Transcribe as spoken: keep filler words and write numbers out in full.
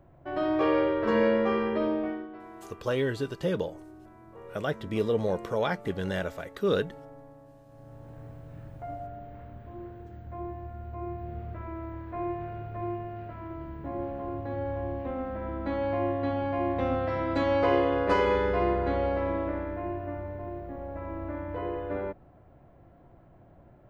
The player is at the table. I'd like to be a little more proactive in that if I could.